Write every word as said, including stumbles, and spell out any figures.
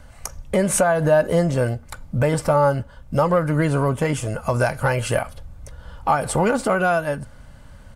inside that engine based on number of degrees of rotation of that crankshaft. All right, so we're going to start out at